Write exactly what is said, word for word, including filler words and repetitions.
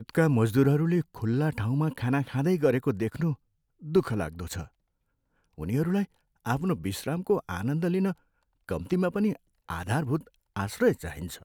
का मजदुरहरूले खुल्ला ठाउँमा खाना खाँदै गरेको देख्नु दुःखलाग्दो छ। उनीहरूलाई आफ्नो विश्रामको आनन्द लिन कम्तीमा पनि आधारभूत आश्रय चाहिन्छ।